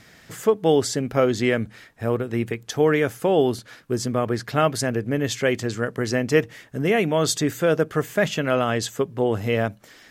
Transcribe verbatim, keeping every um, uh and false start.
Football symposium held at the Victoria Falls with Zimbabwe's clubs and administrators represented, and the aim was to further professionalise football here.